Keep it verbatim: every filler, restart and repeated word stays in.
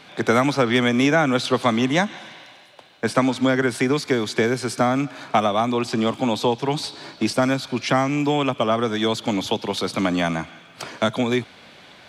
que te damos la bienvenida a nuestra familia. Estamos muy agradecidos que ustedes están alabando al Señor con nosotros y están escuchando la palabra de Dios con nosotros esta mañana. Uh, como dijo